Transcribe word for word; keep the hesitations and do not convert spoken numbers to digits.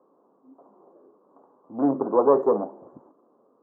Блин, предлагай тему.